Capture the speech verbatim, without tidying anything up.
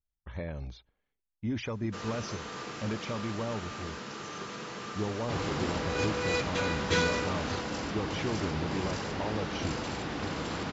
hands. You shall be blessed, and it shall be well with you. Your wife will be like a fruitful vine in your house. Your children will be like olive shoots.